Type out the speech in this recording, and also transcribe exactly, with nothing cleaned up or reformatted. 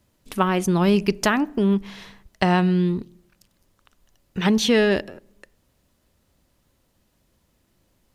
Weisen, neue Gedanken. Ähm, manche